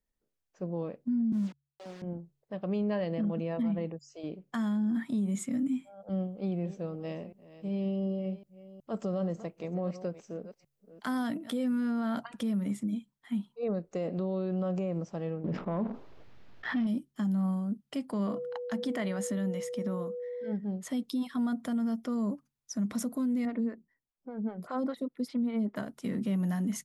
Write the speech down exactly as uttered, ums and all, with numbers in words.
すごい。うん。うん。なんかみんなでね、うん、盛り上がれはい。るし、ああ、いいですよね。うん、いいですよね。ええ、あと何でしたっけもう一つ。ああ、ゲームは、ゲームですね。はい。ゲームってどんなゲームされるんですか？はい。あの、結構飽きたりはするんですけど、うんうん。最近ハマったのだと、そのパソコンでやるうんうん。カードショップシミュレーターっていうゲームなんです